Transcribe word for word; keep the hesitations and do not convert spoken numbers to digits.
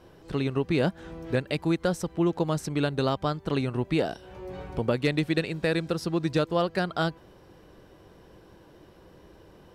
triliun rupiah dan ekuitas sepuluh koma sembilan delapan triliun rupiah. Pembagian dividen interim tersebut dijadwalkan akan